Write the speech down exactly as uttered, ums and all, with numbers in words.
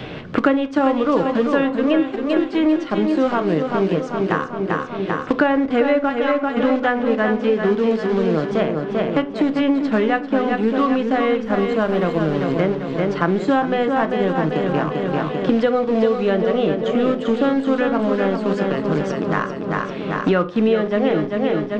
북한이 처음으로 건설 중인 추진 잠수함을 공개했습니다. 북한 대외관역 부동당 회관지 노동신문은 어제 핵추진 전략형 유도미사일 잠수함이라고 명명된 잠수함의 사진을 공개하며 김정은 국무위원장이 주요 조선소를 방문한 소식을 전했습니다. 이어 김 위원장은